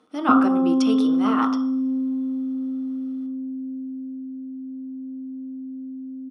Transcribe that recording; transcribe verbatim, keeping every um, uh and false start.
They're not going to be taking that.